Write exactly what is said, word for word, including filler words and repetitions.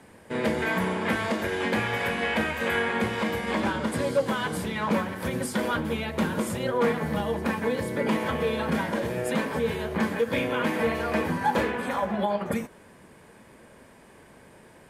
Gotta tickle my chin, run your fingers through my hair. Gotta sit real close, whisper in my ear. Gotta take care to be my girl. I wanna be